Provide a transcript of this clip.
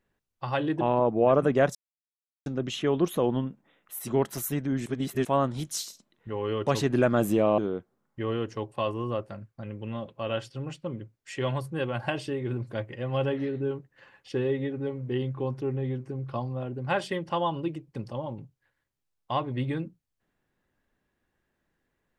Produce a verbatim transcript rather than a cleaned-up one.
Halledip Aa bu arada gerçekten bir şey olursa onun sigortasıydı, ücretiydi falan hiç yo yo baş çok edilemez ya. yo yo çok fazla zaten. Hani bunu araştırmıştım. Bir şey olmasın diye ben her şeye girdim kanka. M R'a girdim, şeye girdim, beyin kontrolüne girdim, kan verdim. Her şeyim tamamdı, gittim, tamam mı? Abi bir gün